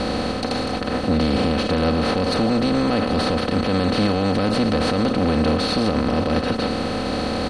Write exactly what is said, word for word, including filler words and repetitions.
Die Hersteller bevorzugen die Microsoft-Implementierung, weil sie besser mit Windows zusammenarbeitet.